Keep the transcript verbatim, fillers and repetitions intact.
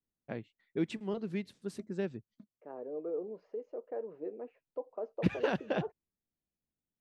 Faz. Eu te mando o vídeo se você quiser ver. Caramba, eu não sei se eu quero ver, mas tô quase topando esse desafio.